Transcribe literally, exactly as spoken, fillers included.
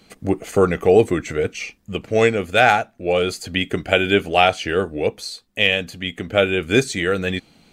for Nikola Vucevic. The point of that was to be competitive last year, whoops, and to be competitive this year. And then you